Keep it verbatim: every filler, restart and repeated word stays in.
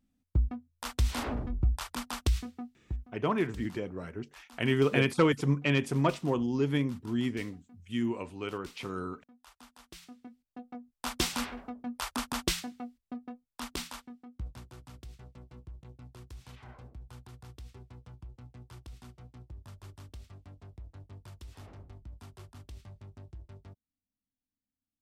I don't interview dead writers, and you, and it's so it's a, and it's a much more living, breathing view of literature.